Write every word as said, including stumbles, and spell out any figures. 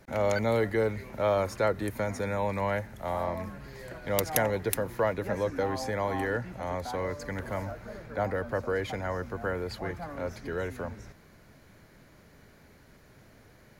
Uh, another good uh, stout defense in Illinois. Um, you know, it's kind of a different front, different look that we've seen all year. Uh, so it's going to come down to our preparation, how we prepare this week uh, to get ready for them.